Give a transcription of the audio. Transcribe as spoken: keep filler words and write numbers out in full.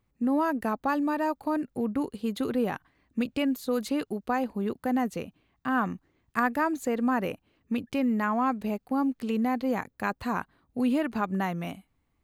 ᱱᱚᱣᱟ ᱜᱟᱯᱟᱞᱢᱟᱨᱟᱣ ᱠᱷᱚᱱ ᱩᱰᱩᱜ ᱦᱤᱡᱩᱜ ᱨᱮᱭᱟᱜ ᱢᱤᱫᱴᱟᱝ ᱥᱚᱡᱷᱮ ᱩᱯᱟᱹᱭ ᱦᱩᱭᱩᱜ ᱠᱟᱱᱟ ᱡᱮ ᱟᱢ ᱟᱜᱟᱢ ᱥᱮᱨᱢᱟ ᱨᱮ ᱢᱤᱫᱴᱟᱝ ᱱᱟᱣᱟ ᱵᱷᱮᱠᱩᱣᱟᱢ ᱠᱞᱤᱱᱟᱨ ᱨᱮᱭᱟᱜ ᱠᱟᱛᱷᱟ ᱩᱭᱦᱟᱹᱨ ᱵᱷᱟᱵᱱᱟᱭ ᱢᱮ ᱾